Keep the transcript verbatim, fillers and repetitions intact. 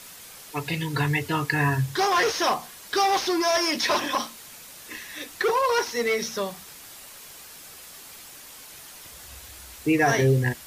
¿Por qué nunca me toca? ¿Cómo eso? ¿Cómo subió ahí el chorro? ¿Cómo hacen eso? Tírate una.